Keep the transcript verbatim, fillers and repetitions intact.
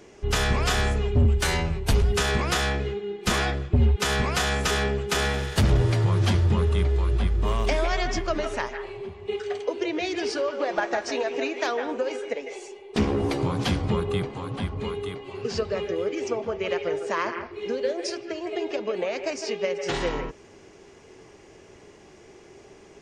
É hora de começar. O primeiro jogo é batatinha frita um, dois, três. Os jogadores vão poder avançar durante o tempo em que a boneca estiver dizendo.